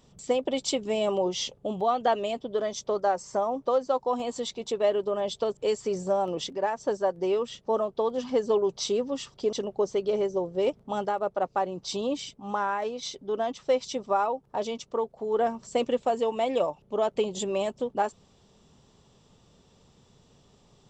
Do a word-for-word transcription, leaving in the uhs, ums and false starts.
Sempre tivemos um bom andamento durante toda a ação. Todas as ocorrências que tiveram durante todos esses anos, graças a Deus, foram todos resolutivos, que a gente não conseguia resolver, mandava para Parintins, mas durante o festival a gente procura sempre fazer o melhor para o atendimento das